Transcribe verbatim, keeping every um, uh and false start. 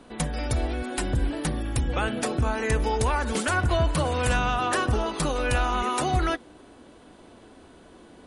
Bantu parevo wanu na kokola.